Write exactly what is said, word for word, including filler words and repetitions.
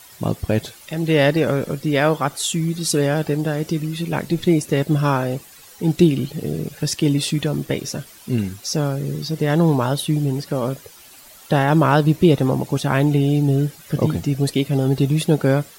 meget bredt. Jamen det er det, og, og de er jo ret syge desværre, dem der er i dialyse. Langt de fleste af dem har øh, en del øh, forskellige sygdomme bag sig. Mm. Så, øh, så det er nogle meget syge mennesker, og der er meget, vi beder dem om at gå til egen læge med, fordi okay. de måske ikke har noget med dialysen at gøre.